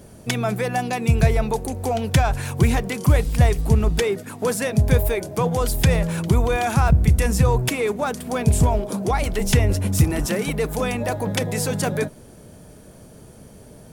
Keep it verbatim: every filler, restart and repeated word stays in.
Nimamvelanga ninga yambo kukonka. We had a great life, kuno babe. Wasn't perfect, but was fair. We were happy, tenze okay. What went wrong? Why the change? Sina jaide voenda kupeti socha be